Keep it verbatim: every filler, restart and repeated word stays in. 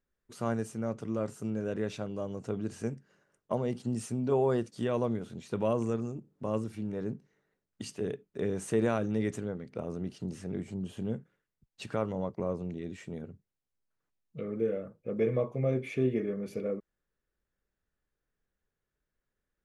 sahnesini hatırlarsın, neler yaşandı anlatabilirsin. Ama ikincisinde o etkiyi alamıyorsun. İşte bazılarının, bazı filmlerin işte e, seri haline getirmemek lazım ikincisini, üçüncüsünü çıkarmamak lazım diye düşünüyorum. Öyle ya. Ya benim aklıma hep şey geliyor mesela.